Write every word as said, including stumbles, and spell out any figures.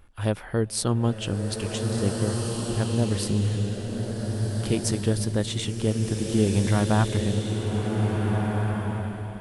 I have heard so much of Mister Chinsaker and have never seen him. Kate suggested that she should get into the gig and drive after him.